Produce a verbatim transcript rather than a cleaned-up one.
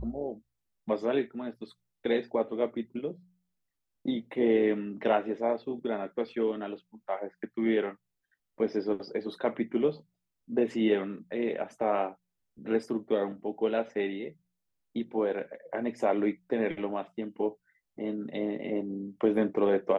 como, vas a salir como en estos tres, cuatro capítulos y que mm, gracias a su gran actuación, a los puntajes que tuvieron, pues esos, esos capítulos decidieron eh, hasta reestructurar un poco la serie y poder anexarlo y tenerlo más tiempo en, en- en, pues dentro de toda